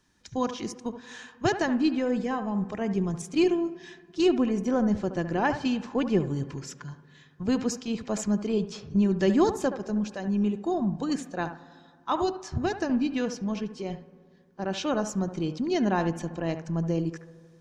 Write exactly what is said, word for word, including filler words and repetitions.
творчеству. В этом видео я вам продемонстрирую, какие были сделаны фотографии в ходе выпуска. В выпуске их посмотреть не удается, потому что они мельком, быстро. А вот в этом видео сможете хорошо рассмотреть. Мне нравится проект Модель Икс.